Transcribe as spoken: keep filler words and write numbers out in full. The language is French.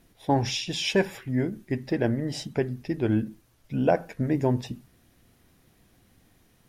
Son chef-lieu était la municipalité de Lac Mégantic.